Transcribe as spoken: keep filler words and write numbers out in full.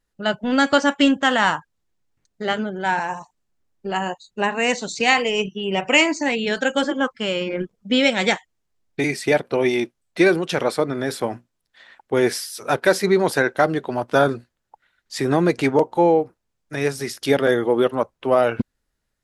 La- una cosa pinta la, la, la- las las redes sociales y la prensa y otra cosa es lo que viven allá. Sí, cierto, y tienes mucha razón en eso. Pues acá sí vimos el cambio como tal. Si no me equivoco, es de izquierda el gobierno actual.